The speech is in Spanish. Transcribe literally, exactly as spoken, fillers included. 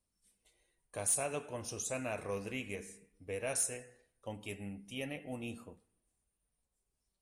Casado con Susana Rodríguez Berase, con quien tiene un hijo.